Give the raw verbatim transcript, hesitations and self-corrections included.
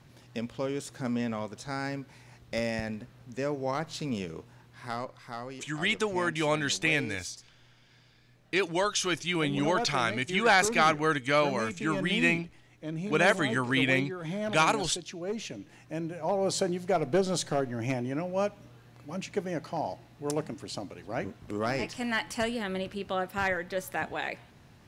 Employers come in all the time, and they're watching you. How, how if you read the word, you'll understand this. It works with you in your time. If you ask God where to go, or if you're reading, whatever you're reading, God will. Situation, and all of a sudden you've got a business card in your hand. You know what? Why don't you give me a call? We're looking for somebody, right? Right. I cannot tell you how many people I've hired just that way.